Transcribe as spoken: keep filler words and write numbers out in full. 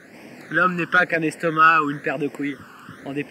L'homme n'est pas qu'un estomac ou une paire de couilles. On